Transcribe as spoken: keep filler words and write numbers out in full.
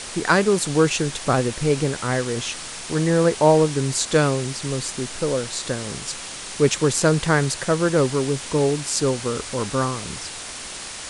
The idols worshipped by the pagan Irish were nearly all of them stones, mostly pillar stones, which were sometimes covered over with gold, silver, or bronze.